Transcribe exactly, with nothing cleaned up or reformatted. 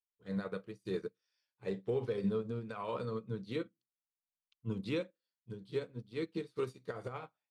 Renata Princesa. Aí, pô, velho, no, no, na hora, no, no dia, no dia, no dia, no dia que eles foram se casar,